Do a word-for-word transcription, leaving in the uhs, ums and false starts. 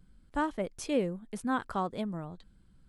Tophet, too, is not called emerald.